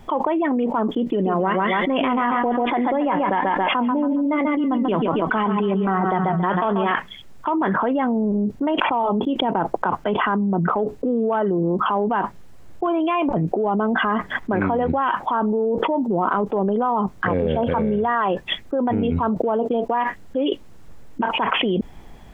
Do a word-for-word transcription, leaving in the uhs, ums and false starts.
เขาก็ยังมีความคิดอยู่นะว่าในอนาคตฉันก็อยากจะทำนู่นนี่นั่นที่มันเกี่ยวกับการเรียนมาแต่แบบนั้นตอนเนี้ยเขาเหมือนเขายังไม่พร้อมที่จะแบบกลับไปทำเหมือนเขากลัวหรือเขาแบบพูดง่ายๆเหมือนกลัวมั้งคะเหมือนเขาเรียกว่าความรู้ท่วมหัวเอาตัวไม่รอดอาจจะใช้คำนี้ได้คือมันมีความกลัวเล็กๆว่าเฮ้ยบักศักดิ์ศรี